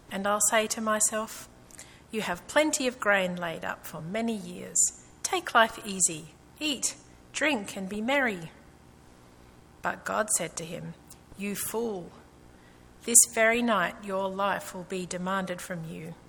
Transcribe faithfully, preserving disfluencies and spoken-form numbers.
And I'll say to myself, you have plenty of grain laid up for many years. Take life easy, eat, drink, and be merry. But God said to him, you fool, this very night your life will be demanded from you.